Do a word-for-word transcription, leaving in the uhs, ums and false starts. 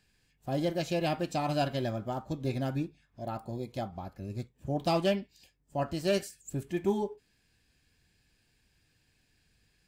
Pfizer का share यहाँ पे चार हज़ार के लेवल पे, आप खुद देखना भी और आप कहोगे क्या बात कर, देखिए four thousand, forty six, fifty to,